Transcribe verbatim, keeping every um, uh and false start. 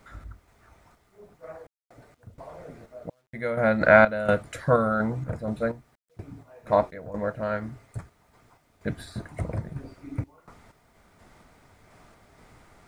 Why don't you go ahead and add a turn or something? Copy it one more time. Oops, control V.